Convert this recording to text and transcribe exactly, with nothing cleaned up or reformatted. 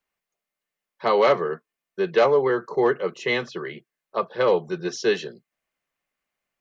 However, the Delaware Court of Chancery upheld the decision.